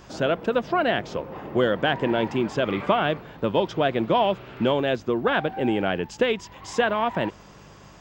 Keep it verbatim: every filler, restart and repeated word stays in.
set up to the front axle, where back in nineteen seventy-five, the Volkswagen Golf, known as the Rabbit in the United States, set off and